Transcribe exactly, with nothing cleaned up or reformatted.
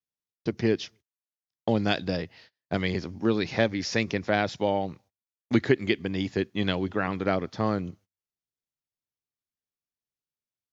to pitch on that day. I mean, it's a really heavy sinking fastball. We couldn't get beneath it. You know, we grounded out a ton.